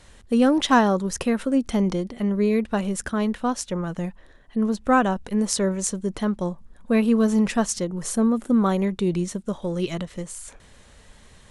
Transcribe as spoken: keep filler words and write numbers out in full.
The young child was carefully tended and reared by his kind foster mother, and was brought up in the service of the temple, where he was entrusted with some of the minor duties of the holy edifice.